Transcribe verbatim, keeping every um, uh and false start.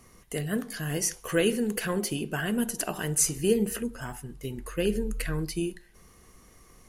Der Landkreis Craven County beheimatet auch einen zivilen Flughafen, den Craven County